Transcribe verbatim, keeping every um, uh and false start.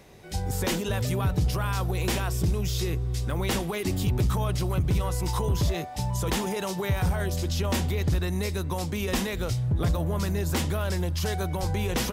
He say he left you out the driveway and got some new shit. Now ain't no way to keep it cordial and be on some cool shit. So you hit him where it hurts, but you don't get that a nigga gon' be a nigga. Like a woman is a gun and a trigger gon' be a trigger.